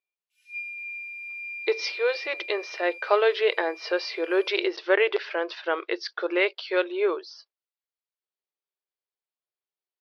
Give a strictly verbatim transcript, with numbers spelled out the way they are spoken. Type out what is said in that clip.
Its usage in psychology and sociology is very different from its colloquial use.